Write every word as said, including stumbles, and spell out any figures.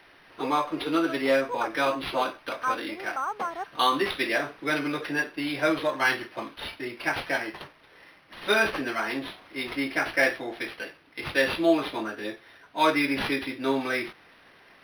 and welcome to another video by garden site dot co dot U K. On this video we're going to be looking at the Hose-Lock Ranger pumps, the Cascade. First in the range is the Cascade four fifty. It's their smallest one they do, ideally suited normally